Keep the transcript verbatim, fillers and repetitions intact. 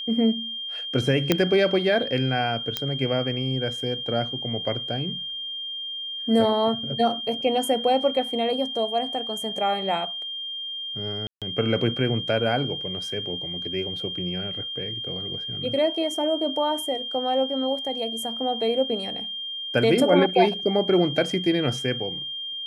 Ujú. Pero ¿sabéis quién te puede apoyar? En la persona que va a venir a hacer trabajo como part-time. ¿La puede No, ayudar? no, es que no se puede porque al final ellos todos van a estar concentrados en la app. Ah, pero le podéis preguntar algo, pues no sé, pues como que te diga como su opinión al respecto o algo así, ¿o Yo no? creo que es algo que puedo hacer, como algo que me gustaría, quizás como pedir opiniones. Tal De vez hecho, igual como le que, podéis como preguntar si tiene, no sé, pues,